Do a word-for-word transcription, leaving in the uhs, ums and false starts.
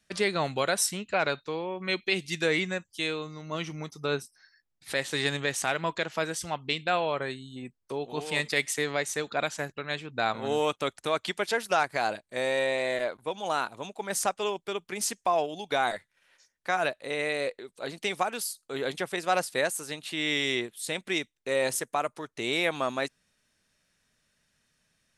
Diegão, bora sim, cara. Eu tô meio perdido aí, né? Porque eu não manjo muito das festas de aniversário, mas eu quero fazer assim uma bem da hora. E tô Ô, confiante aí que você vai ser o cara certo pra me ajudar, mano. ô, tô, tô aqui para te ajudar, cara. É, vamos lá, vamos começar pelo, pelo principal, o lugar. Cara, é, eu- a gente tem vários, a gente já fez várias festas, a gente sempre é, separa por tema, mas